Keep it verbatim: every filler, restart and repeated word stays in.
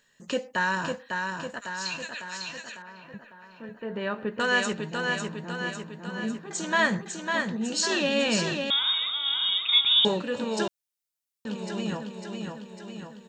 좋겠다. 좋겠다. 좋겠다. 절대 내 옆을 떠나지 떠나지 떠나지 떠나지. 하지만 하지만 동시에 뭐 그래도 걱정해요. 걱정해요. 걱정해요.